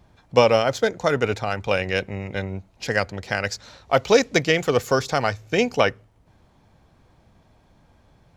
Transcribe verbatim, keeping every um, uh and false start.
But uh, I've spent quite a bit of time playing it and, and check out the mechanics. I played the game for the first time, I think, like